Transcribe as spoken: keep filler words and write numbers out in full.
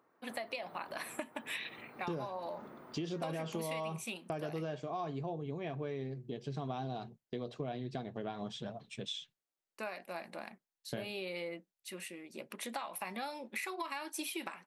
是在变化的。然后即使大家说大家都在说啊、哦，以后我们永远会远程上班了，结果突然又叫你回办公室了，确实。对对对，所以就是也不知道，反正生活还要继续吧，